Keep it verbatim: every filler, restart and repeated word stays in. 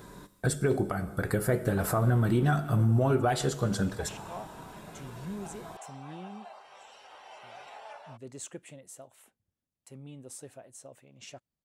És preocupant perquè afecta la fauna marina en molt baixes concentracions. The description itself to mean the صفة itself يعني